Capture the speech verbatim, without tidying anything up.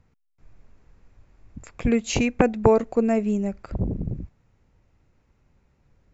включи подборку новинок